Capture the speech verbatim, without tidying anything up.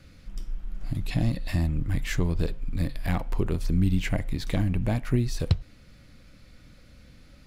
Okay, and make sure that the output of the MIDI track is going to battery. So